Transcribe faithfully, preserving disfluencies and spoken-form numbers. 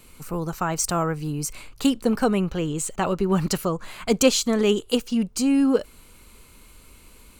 for all the five-star reviews. Keep them coming, please. That would be wonderful. Additionally, if you do